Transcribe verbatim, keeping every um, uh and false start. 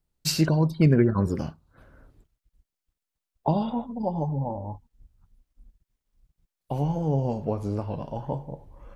西高地那个样子的。哦哦，我知道了。哦，